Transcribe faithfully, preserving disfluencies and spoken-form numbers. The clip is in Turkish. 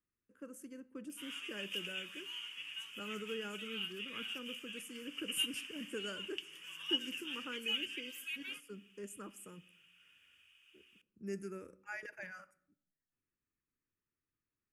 karısı gelip kocasını şikayet ederdi. Ben arada yardım ediyordum. Akşam da kocası gelip karısını şikayet ederdi. Bütün mahallenin şeyi biliyorsun, esnafsan. Nedir o? Aile hayatı.